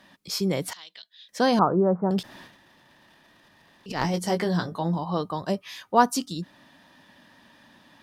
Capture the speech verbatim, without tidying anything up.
新的菜梗，所以吼伊就想甲迄菜梗行讲互好讲，诶、欸，我即期